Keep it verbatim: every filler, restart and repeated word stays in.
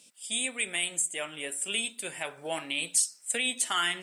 He remains the only athlete to have won it three times